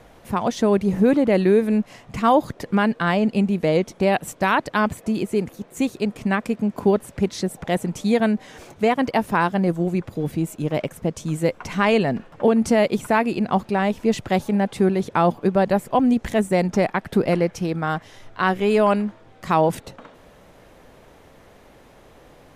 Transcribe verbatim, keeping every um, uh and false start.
V-Show, die Höhle der Löwen, taucht man ein in die Welt der Start-ups, die sich in knackigen Kurzpitches präsentieren, während erfahrene Wowi-Profis ihre Expertise teilen. Und äh, ich sage Ihnen auch gleich, wir sprechen natürlich auch über das omnipräsente aktuelle Thema Aareon kauft